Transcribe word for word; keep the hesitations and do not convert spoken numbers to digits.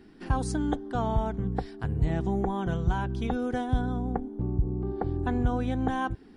House in the garden, I never wanna lock you down. I know you're not